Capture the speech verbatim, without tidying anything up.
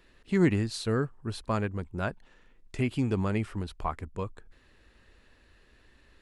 "Here it is, sir," responded McNutt, taking the money from his pocketbook.